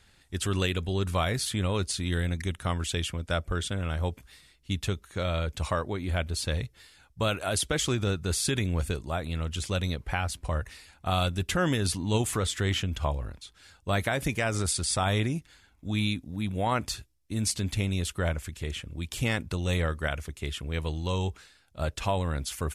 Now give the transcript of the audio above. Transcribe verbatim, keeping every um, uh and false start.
it's relatable advice. You know, it's you're in a good conversation with that person, and I hope he took uh, to heart what you had to say. But especially the the sitting with it, you know, just letting it pass part. Uh, the term is low frustration tolerance. Like, I think as a society, we we want instantaneous gratification. We can't delay our gratification. We have a low uh, tolerance for